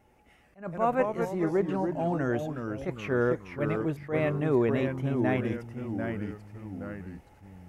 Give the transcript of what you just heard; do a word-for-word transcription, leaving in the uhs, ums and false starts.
And above, and above it is the original, original owner's, owner's picture, picture when it was brand new in eighteen ninety-two.